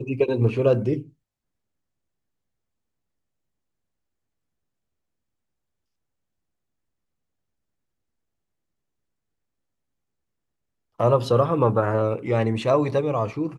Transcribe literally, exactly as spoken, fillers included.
دي كانت مشهورة قد ايه؟ انا بصراحة ما بقى يعني مش قوي تامر عاشور.